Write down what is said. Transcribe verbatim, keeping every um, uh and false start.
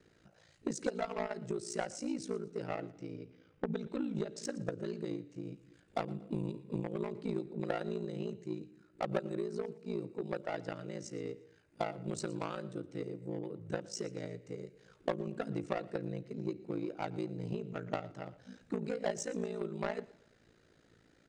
इसके अलावा जो सियासी सूरत हाल थी वो बिल्कुल यकसर बदल गई थी। अब मुग़लों की हुक्मरानी नहीं थी, अब अंग्रेज़ों की हुकूमत आ जाने से मुसलमान जो थे वो दब से गए थे और उनका दिफा करने के लिए कोई आगे नहीं बढ़ रहा था, क्योंकि ऐसे में उलमाए